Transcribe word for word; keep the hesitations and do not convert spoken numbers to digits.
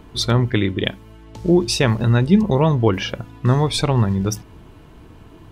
в своем калибре. У семь эн один урон больше, но его все равно недостаточно.